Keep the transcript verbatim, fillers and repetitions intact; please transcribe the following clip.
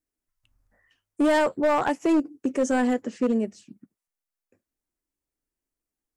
Yeah, well, I think because I had the feeling it's